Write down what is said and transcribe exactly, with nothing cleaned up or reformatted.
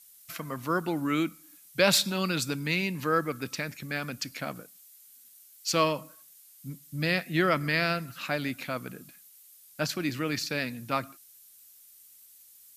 from a verbal root, best known as the main verb of the tenth commandment, to covet. So man, you're a man highly coveted. That's what he's really saying. And Doctor